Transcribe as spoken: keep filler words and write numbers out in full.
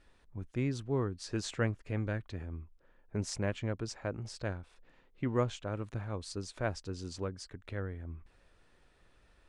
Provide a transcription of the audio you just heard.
With these words his strength came back to him, and snatching up his hat and staff, he rushed out of the house as fast as his legs could carry him.